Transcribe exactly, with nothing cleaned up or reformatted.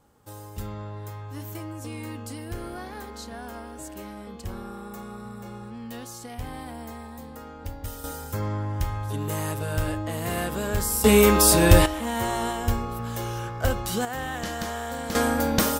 The things you do I just can't understand. You never ever seem to have a plan.